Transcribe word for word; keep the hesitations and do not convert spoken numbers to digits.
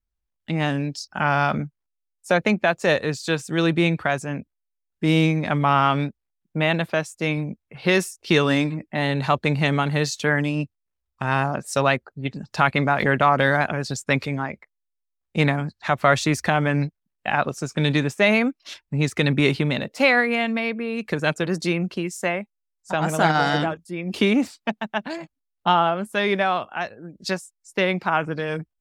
And um, so I think that's it. It's just really being present, being a mom, manifesting his healing and helping him on his journey. Uh, so like you talking about your daughter, I was just thinking like, you know, how far she's come, and Atlas is going to do the same. And he's going to be a humanitarian maybe, because that's what his gene keys say. So awesome. I'm going to learn more about gene keys. um, so, you know, I, just staying positive,